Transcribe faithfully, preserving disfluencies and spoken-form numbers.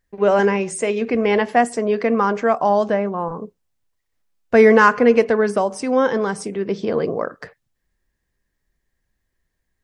Will and I say you can manifest and you can mantra all day long, but you're not going to get the results you want unless you do the healing work.